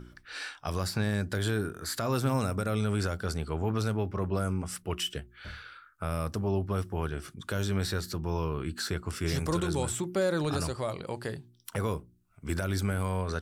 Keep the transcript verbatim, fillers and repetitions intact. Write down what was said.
A vlastne, takže stále sme len naberali nových zákazníkov. Vôbec nebol problém v počte. A to bolo úplne v pohode. Každý mesiac to bolo x ako firiem. Čiže produkt bol sme... super, ľudia ano. Sa chválili, OK. Ako, vydali sme ho,